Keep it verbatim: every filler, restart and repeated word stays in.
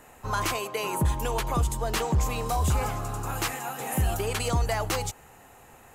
My heydays, no approach to a new dream motion. See, they be on that witch.